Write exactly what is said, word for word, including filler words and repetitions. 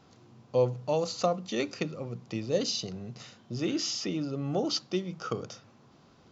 Of all subjects of decision, this is the most difficult.